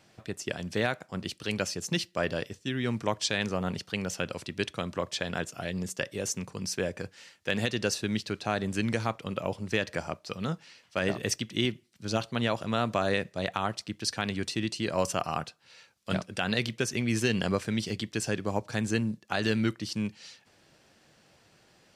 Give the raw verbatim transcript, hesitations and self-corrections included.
habe jetzt hier ein Werk und ich bringe das jetzt nicht bei der Ethereum-Blockchain, sondern ich bringe das halt auf die Bitcoin-Blockchain als eines der ersten Kunstwerke, dann hätte das für mich total den Sinn gehabt und auch einen Wert gehabt. So, ne? Weil ja. es gibt eh, sagt man ja auch immer, bei, bei Art gibt es keine Utility außer Art. Und ja. dann ergibt das irgendwie Sinn. Aber für mich ergibt es halt überhaupt keinen Sinn, alle möglichen